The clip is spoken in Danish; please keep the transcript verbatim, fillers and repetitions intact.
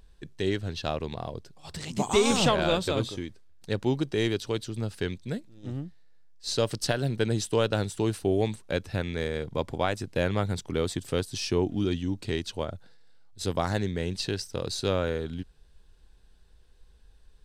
Dave, han shoutede mig out. Åh, oh, det er rigtigt. Wow. Dave shoutede ja, også. Det var sygt. Jeg bookede Dave, jeg tror i to tusind og femten, ikke? Mm-hmm. Så fortalte han den her historie, da han stod i forum, at han øh, var på vej til Danmark. Han skulle lave sit første show ud af U K, tror jeg. Og så var han i Manchester, og så... Øh,